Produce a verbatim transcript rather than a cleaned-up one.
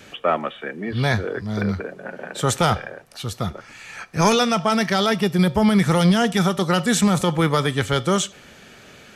μπροστά μας εμείς. Ναι, ε, ναι, ναι. Ε, σωστά, ε, σωστά. Ναι. Όλα να πάνε καλά και την επόμενη χρονιά και θα το κρατήσουμε αυτό που είπατε και φέτος.